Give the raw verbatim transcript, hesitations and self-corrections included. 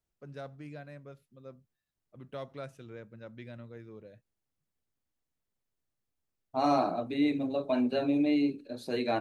पंजाबी गाने बस मतलब अभी टॉप क्लास चल रहा है, पंजाबी गानों का ही जोर है। हाँ अभी मतलब पंजाबी में ही सही गाने